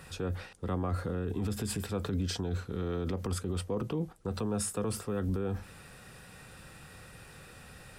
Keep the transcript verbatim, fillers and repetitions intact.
w ramach inwestycji strategicznych dla polskiego sportu. Natomiast starostwo jakby